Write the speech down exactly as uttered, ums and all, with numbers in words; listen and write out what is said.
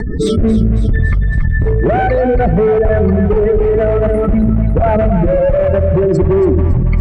Right in the head, I'm